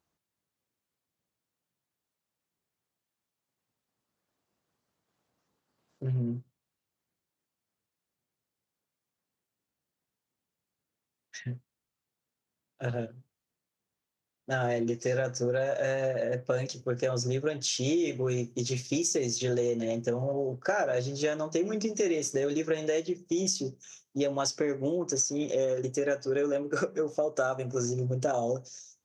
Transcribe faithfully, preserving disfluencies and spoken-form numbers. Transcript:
Uhum. Aham. Não, é literatura é, é punk, porque é uns livros antigos e, e difíceis de ler, né? Então, cara, a gente já não tem muito interesse, daí o livro ainda é difícil e é umas perguntas, assim, é, literatura, eu lembro que eu, eu faltava, inclusive, muita aula,